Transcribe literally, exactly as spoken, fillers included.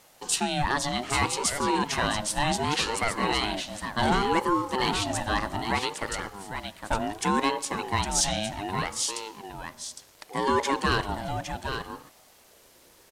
Entire as an inheritance for your tribes, those nations, those nations, along with all the nations that I have already cut off, from Jordan to the Great Sea in the west, in the west. The Lord your God, the Lord your God.